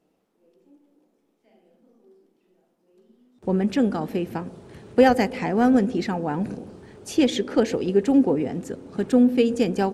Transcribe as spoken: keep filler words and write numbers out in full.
我们正告菲方，不要在台湾问题上玩火，切实恪守一个中国原则和中非建交。